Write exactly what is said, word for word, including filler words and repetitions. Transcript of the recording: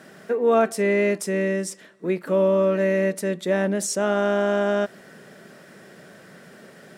what it is, we call it a genocide.